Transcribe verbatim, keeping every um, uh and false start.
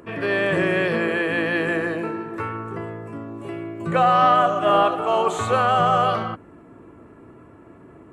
cada cosa